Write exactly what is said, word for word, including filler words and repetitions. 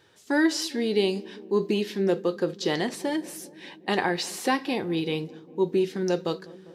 First reading will be from the book of Genesis, and our second reading will be from the book